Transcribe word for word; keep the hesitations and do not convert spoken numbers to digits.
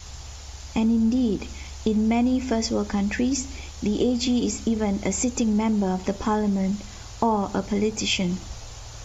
And indeed, in many first world countries, the A G is even a sitting member of the parliament or a politician.